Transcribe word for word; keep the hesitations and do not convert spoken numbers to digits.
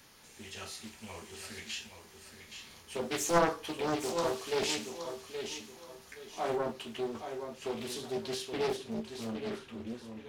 We just ignore the friction. So before to do the calculation, I want to do, I want, so this is the displacement, this is